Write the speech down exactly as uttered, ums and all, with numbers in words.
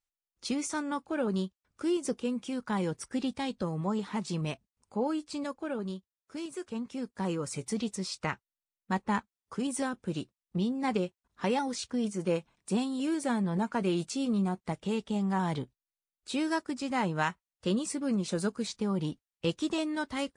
中さんの頃にクイズ研究会を作りたいと思い始め、高いちの頃にクイズ研究会を設立した。また、クイズアプリ、みんなで早押しクイズで全ユーザーの中でいちいになった経験がある。中学時代はテニス部に所属しており、駅伝の大